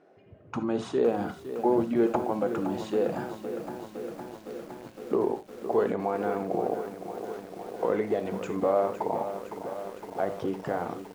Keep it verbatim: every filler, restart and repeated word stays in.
Tumeshare, wewe ujue tu kwamba tumeshare. Lo, kweli mwanangu, Oliga ni mchumba wako. Hakika